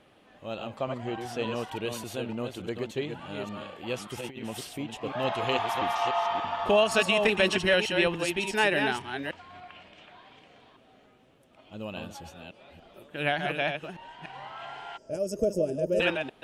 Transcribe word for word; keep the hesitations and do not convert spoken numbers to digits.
Well, I'm coming here to say no to racism, no to bigotry, um, yes to freedom of speech, but no to hate speech. Cool. So do you think Ben Shapiro should be able to speak tonight or no? I don't want to answer that. Okay, okay. That was a quick one.